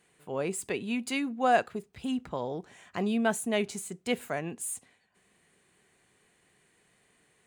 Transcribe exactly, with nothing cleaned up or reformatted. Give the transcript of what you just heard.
voice, but you do work with people and you must notice a difference.